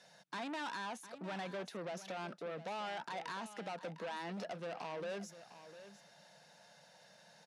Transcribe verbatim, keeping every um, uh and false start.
I now ask I when I go to a restaurant to or a bar, I ask about the brand of their olives.